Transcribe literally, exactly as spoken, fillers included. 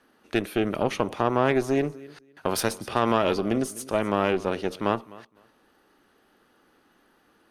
den Film auch schon ein paar Mal gesehen. Aber was heißt ein paar Mal? Also mindestens dreimal, sage ich jetzt mal.